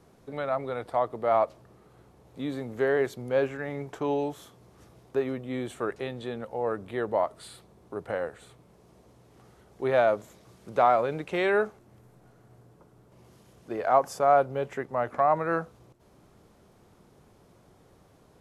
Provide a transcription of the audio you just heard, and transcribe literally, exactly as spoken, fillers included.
I'm going to talk about using various measuring tools that you would use for engine or gearbox repairs. We have the dial indicator, the outside metric micrometer,